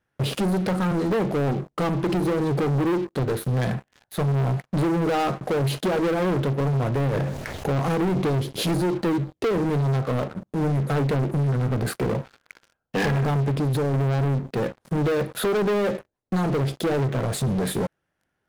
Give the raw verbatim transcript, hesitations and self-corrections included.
引きずった感じで、こう、岸壁沿いにこうぐるっとですね、その自分がこう引き上げられるところまでこう歩いて引きずっていって海の中、海、空いてある海の中ですけど、この岸壁沿いに歩いて、で、それでなんとか引き上げたらしいんですよ。